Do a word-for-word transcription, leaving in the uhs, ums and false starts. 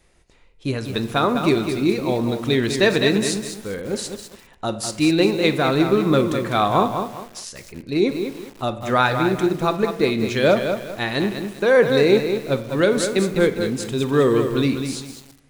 He has been found guilty on the clearest evidence, first, of stealing a valuable motor car, secondly, of driving to the public danger, and thirdly, of gross impertinence to the rural police.